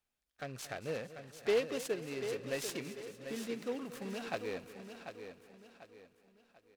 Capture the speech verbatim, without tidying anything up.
आं सानो बे बोसोरनि जोबनायसिम बिल्डिंखौ लुफुंनो हागोन।